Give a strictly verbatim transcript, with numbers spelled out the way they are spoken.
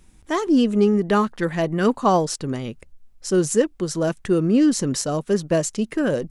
That evening the doctor had no calls to make, so Zip was left to amuse himself as best he could.